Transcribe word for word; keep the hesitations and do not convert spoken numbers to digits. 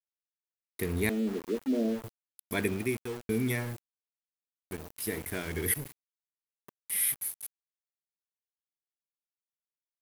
Từng danh một giấc mơ. Bà đừng có đi tu nữa nha. Mình dạy khờ được.